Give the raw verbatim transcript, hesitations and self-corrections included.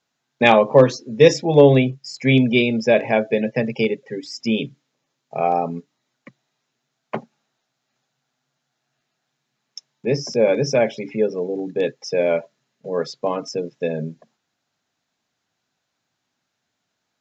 Now, of course, this will only stream games that have been authenticated through Steam. Um, this uh, this actually feels a little bit uh, more responsive than